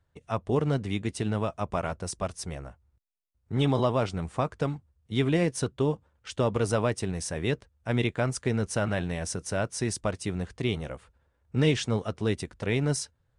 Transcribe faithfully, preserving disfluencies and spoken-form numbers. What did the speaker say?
опорно-двигательного аппарата спортсмена. Немаловажным фактом является то, что образовательный совет Американской национальной ассоциации спортивных тренеров National Athletic Trainers